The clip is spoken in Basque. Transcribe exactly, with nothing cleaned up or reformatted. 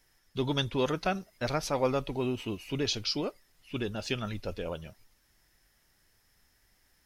Dokumentu horretan errazago aldatuko duzu zure sexua zure nazionalitatea baino.